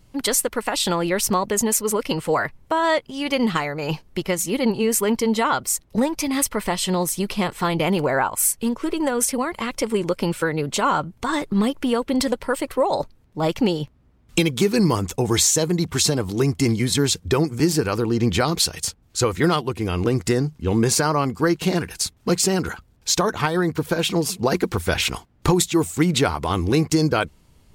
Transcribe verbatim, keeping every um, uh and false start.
Just the professional your small business was looking for. But you didn't hire me because you didn't use LinkedIn Jobs. LinkedIn has professionals you can't find anywhere else, including those who aren't actively looking for a new job, but might be open to the perfect role, like me. In a given month, over seventy percent of LinkedIn users don't visit other leading job sites. So if you're not looking on LinkedIn, you'll miss out on great candidates like Sandra. Start hiring professionals like a professional. Post your free job on linkedin dot com.